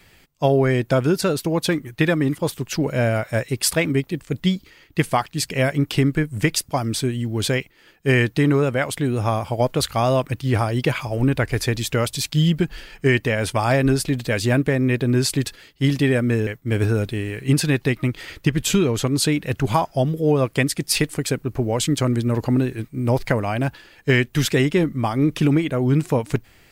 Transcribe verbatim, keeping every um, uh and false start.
Og øh, der er vedtaget store ting. Det der med infrastruktur er, er ekstremt vigtigt, fordi det faktisk er en kæmpe vækstbremse i U S A. Øh, det er noget, erhvervslivet har, har råbt og skreget om, at de har ikke havne, der kan tage de største skibe. Øh, deres veje er nedslidt, deres jernbanenet er nedslidt. Hele det der med, med hvad hedder det, internetdækning, det betyder jo sådan set, at du har områder ganske tæt, for eksempel på Washington, hvis når du kommer ned i North Carolina. Øh, du skal ikke mange kilometer uden for, for